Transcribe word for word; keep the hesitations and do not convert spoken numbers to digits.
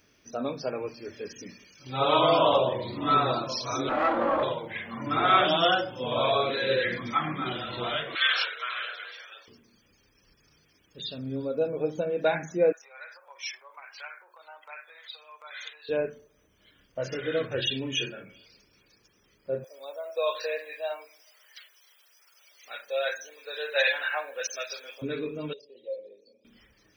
تمام صلواتی و تسلیم. اللهم صل علی محمد و آل محمد. داشتم می اومدم می‌خواستم یه بحثی از زیارت عاشورا مطرح بکنم، بعد بریم سراغ بحث رجب. پس دلم پشیمون شدم. بعد اومدم داخل دیدم مقدار عزیزمون داره دقیقاً همون قسمت رو میخونه، گفتم بس بگردیم.